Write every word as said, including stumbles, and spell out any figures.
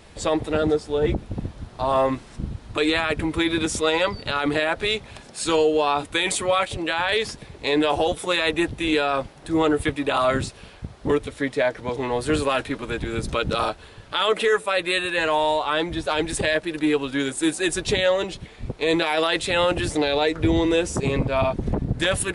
something on this lake. Um, but yeah, I completed a slam and I'm happy. So uh, thanks for watching, guys, and uh, hopefully I get the uh, two hundred fifty dollars worth of free tackle. But who knows? There's a lot of people that do this, but uh, I don't care if I did it at all. I'm just I'm just happy to be able to do this. It's it's a challenge, and I like challenges, and I like doing this, and uh, definitely.